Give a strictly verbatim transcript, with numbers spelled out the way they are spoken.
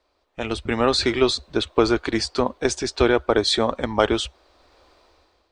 En los primeros siglos después de Cristo esta historia apareció en varios